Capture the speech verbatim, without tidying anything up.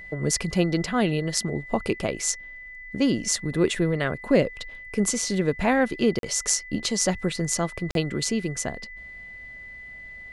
One was contained entirely in a small pocket case. These, with which we were now equipped, consisted of a pair of ear discs, each a separate and self-contained receiving set.